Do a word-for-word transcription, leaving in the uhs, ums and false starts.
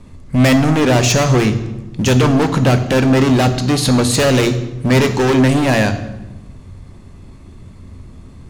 ਮੈਨੂੰ ਨਿਰਾਸ਼ਾ ਹੋਈ ਜਦੋਂ ਮੁੱਖ ਡਾਕਟਰ ਮੇਰੀ ਲੱਤ ਦੀ ਸਮੱਸਿਆ ਲਈ ਮੇਰੇ ਕੋਲ ਨਹੀਂ ਆਇਆ।